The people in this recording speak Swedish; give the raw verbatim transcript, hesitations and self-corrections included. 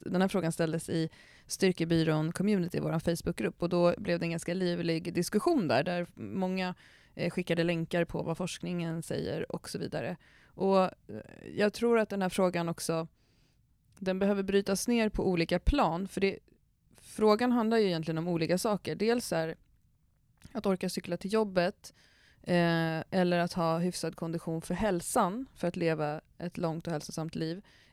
den här frågan ställdes i Styrkebyrån Community, vår Facebookgrupp, och då blev det en ganska livlig diskussion där, där många eh, skickade länkar på vad forskningen säger och så vidare. Och jag tror att den här frågan också, den behöver brytas ner på olika plan, för det, frågan handlar ju egentligen om olika saker. Dels är att orka cykla till jobbet eh, eller att ha hyfsad kondition för hälsan för att leva ett långt och hälsosamt liv